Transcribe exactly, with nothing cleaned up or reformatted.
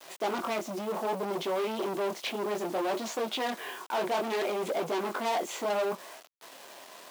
Democrats do hold the majority in both chambers of the legislature. Our governor is a Democrat, so